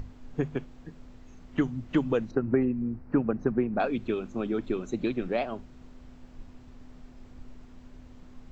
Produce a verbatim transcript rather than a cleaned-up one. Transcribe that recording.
trung trung bình sinh viên trung bình sinh viên bảo yêu trường xong rồi vô trường sẽ chữa trường rác không?